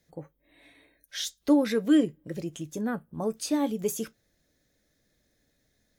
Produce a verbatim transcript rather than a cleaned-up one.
«Что же вы, — говорит лейтенант, — молчали до сих пор?»